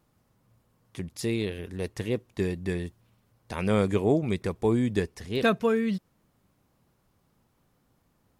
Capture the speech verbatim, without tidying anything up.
tu le tires, le trip de, de... T'en as un gros, mais t'as pas eu de trip. T'as pas eu...